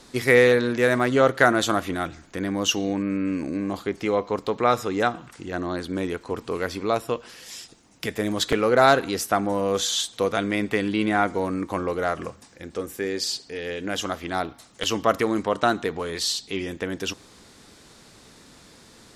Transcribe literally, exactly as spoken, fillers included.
Dije, el día de Mallorca no es una final. Tenemos un, un objetivo a corto plazo ya, que ya no es medio, corto, casi plazo, que tenemos que lograr y estamos totalmente en línea con, con lograrlo. Entonces, eh, no es una final. ¿Es un partido muy importante? Pues evidentemente es un